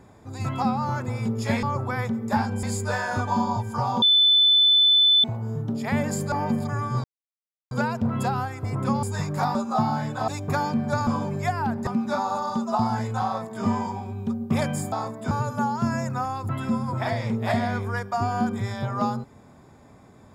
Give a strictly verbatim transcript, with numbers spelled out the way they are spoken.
The party chase away, dances them all from. Chase them through that tiny door. They come the line of the Congo, yeah, the line of doom. It's the line of doom. Hey, everybody run.